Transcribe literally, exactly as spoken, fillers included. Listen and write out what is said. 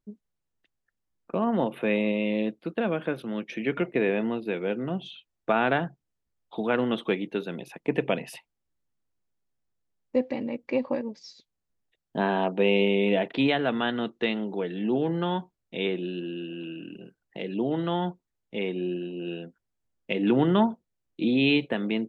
¿Cómo, Fe? Tú trabajas mucho. Yo creo que debemos de vernos para jugar unos jueguitos de mesa. ¿Qué te parece? Depende qué juegos. A ver, aquí a la mano tengo el uno, el, el uno, el, el uno y también